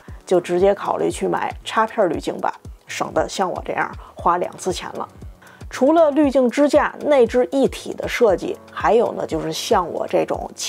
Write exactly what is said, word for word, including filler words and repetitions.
就直接考虑去买插片滤镜版，省得像我这样花两次钱了。除了滤镜支架内置一体的设计，还有呢就是像我这种